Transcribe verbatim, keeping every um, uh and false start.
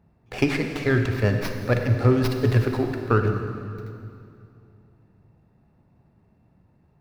Patient care defense, but imposed a difficult burden.